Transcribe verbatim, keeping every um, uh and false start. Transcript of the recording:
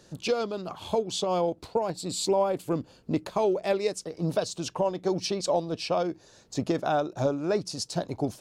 German wholesale prices slide from Nicole Elliott at Investors Chronicle. She's on the show to give our, her latest technical